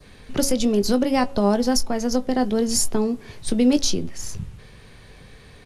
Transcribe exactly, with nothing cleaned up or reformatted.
Procedimentos obrigatórios aos quais as operadoras estão submetidas.